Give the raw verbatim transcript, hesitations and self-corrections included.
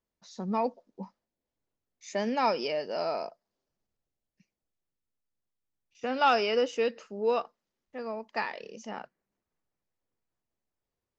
神脑骨，神老爷的神老爷的学徒，这个我改一下。